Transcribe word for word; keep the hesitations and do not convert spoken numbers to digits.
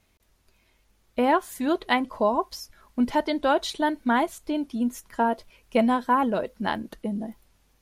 Er führt ein Korps und hat in Deutschland meist den Dienstgrad Generalleutnant inne.